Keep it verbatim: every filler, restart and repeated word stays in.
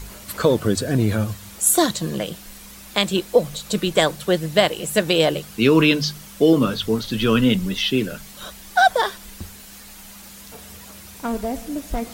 culprit, anyhow. Certainly. And he ought to be dealt with very severely. The audience almost wants to join in with Sheila. Mother! Ao décimo sétimo